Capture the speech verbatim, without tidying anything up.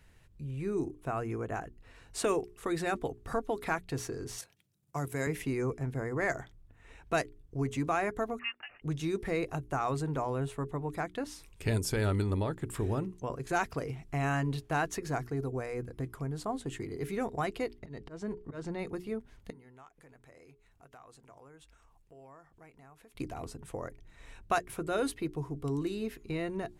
you value it at. So, for example, purple cactuses are very few and very rare. But would you buy a purple Would you pay one thousand dollars for a purple cactus? Can't say I'm in the market for one. Well, exactly. And that's exactly the way that Bitcoin is also treated. If you don't like it and it doesn't resonate with you, then you're not going to pay one thousand dollars or right now fifty thousand dollars for it. But for those people who believe in